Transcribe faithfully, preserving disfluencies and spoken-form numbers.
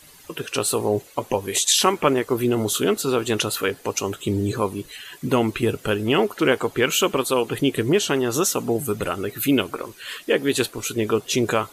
Dotychczasową opowieść. Szampan jako wino musujące zawdzięcza swoje początki mnichowi Dom Pierre Perignon, który jako pierwszy opracował technikę mieszania ze sobą wybranych winogron. Jak wiecie z poprzedniego odcinka,